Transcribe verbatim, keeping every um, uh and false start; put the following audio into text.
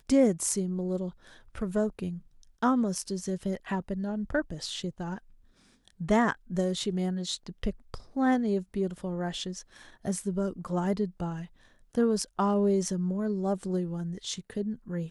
did seem a little provoking, almost as if it happened on purpose, she thought. That, though she managed to pick plenty of beautiful rushes as the boat glided by, there was always a more lovely one that she couldn't reach.